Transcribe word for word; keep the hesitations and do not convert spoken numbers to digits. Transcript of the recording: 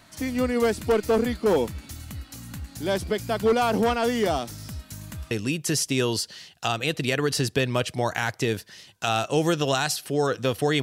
Team Universe Puerto Rico, la espectacular Juana Díaz. They lead to steals. Um, Anthony Edwards has been much more active uh, over the last four, the four game